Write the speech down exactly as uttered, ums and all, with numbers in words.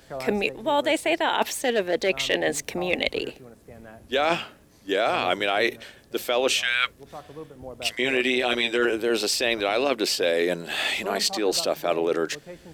Commu- well, they say the opposite of addiction is community. Yeah, yeah. I mean, I the fellowship, community. I mean, there there's a saying that I love to say, and you know, I steal stuff out of literature.